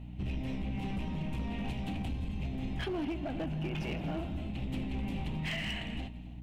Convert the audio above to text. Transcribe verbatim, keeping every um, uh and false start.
हमारी मदद कीजिए माँ।